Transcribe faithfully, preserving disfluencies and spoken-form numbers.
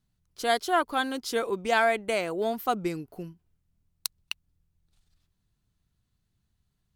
Kyerɛkyerɛ kwan no kyerɛ obiara dɛ wɔmfa benkum.